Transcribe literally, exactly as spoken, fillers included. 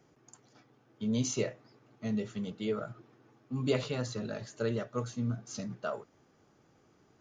Inicia, en definitiva, un viaje hacia la estrella próxima Centauri.